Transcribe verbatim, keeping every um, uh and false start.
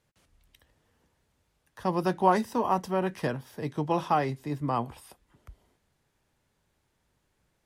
Cafodd y gwaith o adfer y cyrff ei gwblhau ddydd Mawrth.